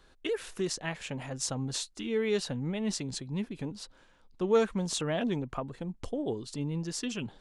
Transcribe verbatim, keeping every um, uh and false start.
If this action had some mysterious and menacing significance, the workmen surrounding the publican paused in indecision.